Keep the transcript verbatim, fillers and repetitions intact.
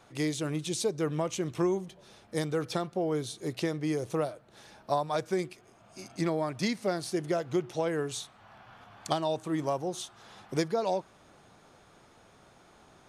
Gazer, and he just said they're much improved, and their tempo is it can be a threat. Um, I think, you know, on defense they've got good players on all three levels. They've got all.